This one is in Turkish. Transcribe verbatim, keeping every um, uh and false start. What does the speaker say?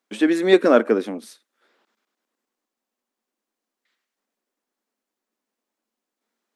İşte bizim yakın arkadaşımız.